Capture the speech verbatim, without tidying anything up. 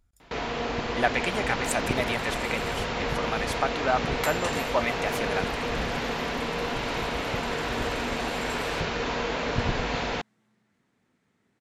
La pequeña cabeza tiene dientes pequeños, en forma de espátula, apuntando oblicuamente hacia adelante.